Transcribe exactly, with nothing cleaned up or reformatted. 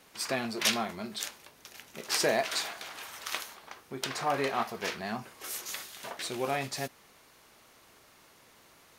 stands at the moment, except we can tidy it up a bit now. So what I intend